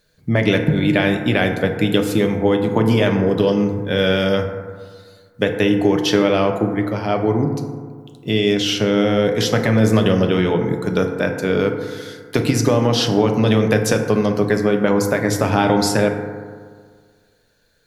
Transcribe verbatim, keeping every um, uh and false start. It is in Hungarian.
meglepő irány, irányt vett így a film, hogy, hogy ilyen módon ö, vette így górcső alá a Kubrick a háborút, és, ö, és nekem ez nagyon-nagyon jól működött, tehát ö, tök izgalmas volt, nagyon tetszett onnantól kezdve, hogy behozták ezt a három szerep